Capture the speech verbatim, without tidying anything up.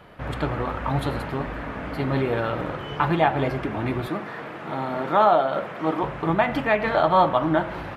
पुस्तकहरू आउँछ जस्तो चाहिँ मैले आफैले आफैलाई चाहिँ त्यो भनेको छु। र रो रोमान्टिक राइटर अब भनौँ न